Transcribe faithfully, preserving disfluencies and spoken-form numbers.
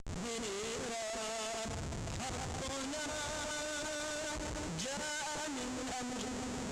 حقنا جاء من أمر